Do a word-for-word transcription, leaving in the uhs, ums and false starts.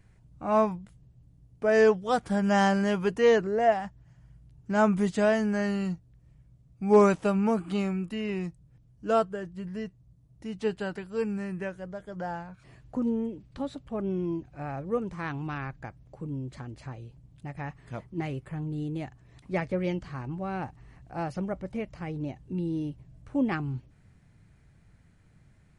ไปพัฒนาในประเทศและนำไปใช้ในเวอร์ซัมเมอร์เกมที่ลอสแอนเจลิสที่จะจัดขึ้นในเดือนกรกฎาคมคุณทศพลร่วมทางมากับคุณชาญชัยนะคะในครั้งนี้เนี่ยอยากจะเรียนถามว่าสำหรับประเทศไทยเนี่ยมีผู้น